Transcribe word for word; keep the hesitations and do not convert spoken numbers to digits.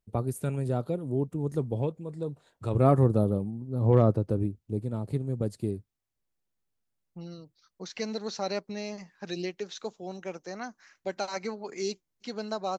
पाकिस्तान में जाकर वो तो मतलब बहुत मतलब घबराहट हो रहा था हो रहा था तभी, लेकिन आखिर में बच गए। हम्म। उसके अंदर वो सारे अपने रिलेटिव्स को फोन करते हैं ना, बट आगे वो एक ही बंदा बात